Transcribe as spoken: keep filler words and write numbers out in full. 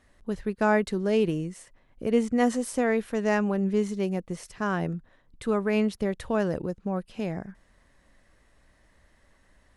With regard to ladies, it is necessary for them when visiting at this time to arrange their toilet with more care.